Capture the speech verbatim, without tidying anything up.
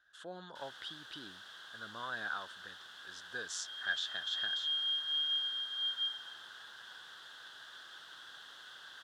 Form of P P in the Maya alphabet is this hash hash hash.